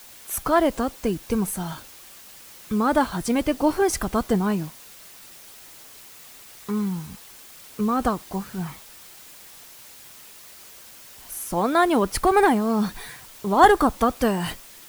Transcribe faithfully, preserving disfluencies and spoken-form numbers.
疲れたって言ってもさ、まだ始めてごふんしか経ってないよ。うん、まだごふん。そんなに落ち込むなよ。悪かったって。